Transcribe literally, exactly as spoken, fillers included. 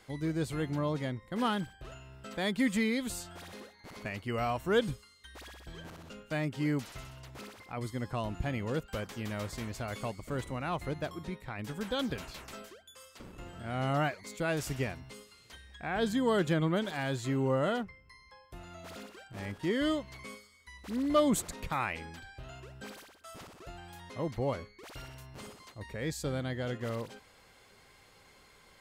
We'll do this rigmarole again. Come on. Thank you, Jeeves. Thank you, Alfred. Thank you... I was going to call him Pennyworth, but, you know, seeing as how I called the first one Alfred, that would be kind of redundant. Alright, let's try this again. As you were, gentlemen, as you were. Thank you. Most kind. Oh, boy. Okay, so then I gotta go...